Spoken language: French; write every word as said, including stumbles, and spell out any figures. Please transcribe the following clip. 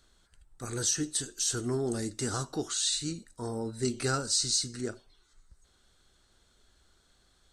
Par la suite, ce nom a été raccourci en Vega Sicilia.